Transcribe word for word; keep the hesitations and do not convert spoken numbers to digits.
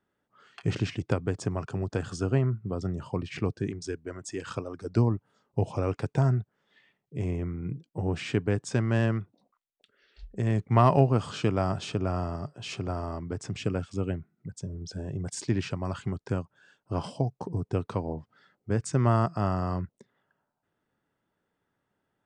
יש לי שליטה בעצם על כמות ההחזרים, ואז אני יכול לשלוט אם זה באמת יהיה חלל גדול או חלל קטן, או שבעצם מה האורך של ה, של ה, של ה, בעצם של ההחזרים, בעצם אם זה, אם הצליל יישמע לכם יותר רחוק או יותר קרוב. בעצם ה, ה,